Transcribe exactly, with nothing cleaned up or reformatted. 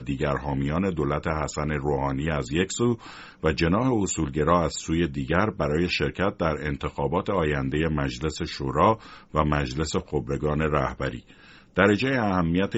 دیگر حامیان دولت حسن روحانی از یک سو و جناح اصولگرا از سوی دیگر برای شرکت در انتخابات آینده مجلس شورا و مجلس خبرگان رهبری. درجه اهمیت